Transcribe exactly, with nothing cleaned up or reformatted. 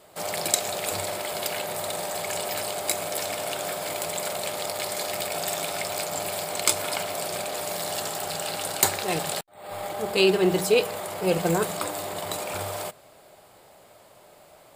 Okay, இது வந்துருச்சு, எடுத்துடலாம்.